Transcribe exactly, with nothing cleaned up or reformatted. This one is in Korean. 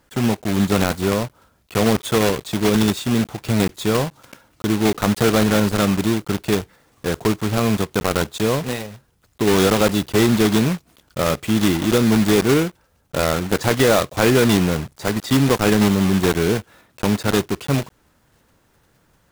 술 먹고 운전하죠. 경호처 직원이 시민 폭행했죠. 그리고 감찰관이라는 사람들이 그렇게 예, 골프 향응 접대 받았죠. 네. 또 여러 가지 개인적인 어, 비리 이런 문제를 어, 그러니까 자기와 관련이 있는 자기 지인과 관련이 있는 문제를 경찰에 또 캐묻